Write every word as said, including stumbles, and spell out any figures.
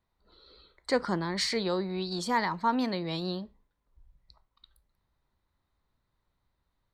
这可能是由于以下两方面的原因。